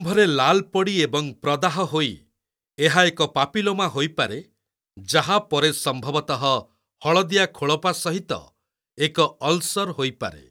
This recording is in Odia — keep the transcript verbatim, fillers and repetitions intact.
ଆରମ୍ଭରେ ଲାଲ ପଡ଼ି ଏବଂ ପ୍ରଦାହ ହୋଇ ଏହା ଏକ ପାପିଲୋମା ହୋଇପାରେ, ଯାହା ପରେ ସମ୍ଭବତଃ ହଳଦିଆ ଖୋଳପା ସହିତ ଏକ ଅଲ୍‌ସର୍ ହୋଇପାରେ।